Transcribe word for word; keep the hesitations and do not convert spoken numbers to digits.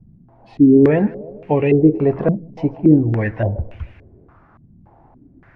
zioen oraindik letra txikiagoetan.